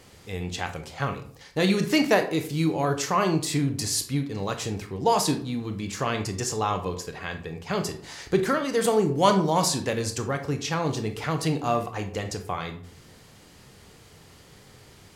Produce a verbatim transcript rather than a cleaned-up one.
in Chatham County. Now, you would think that if you are trying to dispute an election through a lawsuit, you would be trying to disallow votes that had been counted. But currently, there's only one lawsuit that is directly challenging the counting of identified